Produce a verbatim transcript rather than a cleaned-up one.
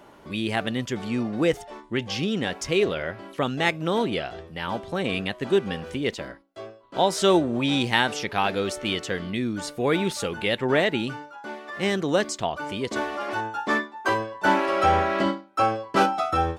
We have an interview with Regina Taylor from Magnolia, now playing at the Goodman Theater. Also, we have Chicago's theater news for you, so get ready. And let's talk theater.